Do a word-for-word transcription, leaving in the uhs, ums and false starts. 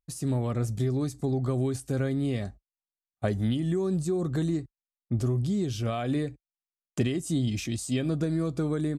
Симова разбрелось по луговой стороне. Одни лен дергали, другие жали, третьи еще сено дометывали.